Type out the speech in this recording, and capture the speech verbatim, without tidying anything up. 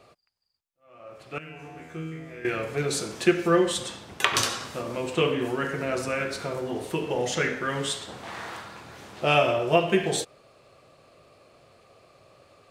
Uh, today we're going to be cooking a uh, venison tip roast. Uh, most of you will recognize that. It's kind of a little football shaped roast. Uh, a lot of people